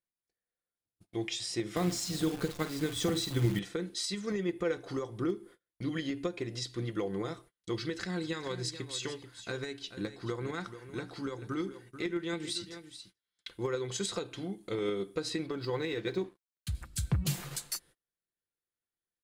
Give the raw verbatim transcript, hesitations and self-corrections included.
Donc c'est vingt-six euros quatre-vingt-dix-neuf sur le site de Mobile Fun. Si vous n'aimez pas la couleur bleue, n'oubliez pas qu'elle est disponible en noir. Donc je mettrai un lien dans la description avec la couleur noire, la couleur bleue et le lien du site. Voilà, donc ce sera tout. Euh, passez une bonne journée et à bientôt.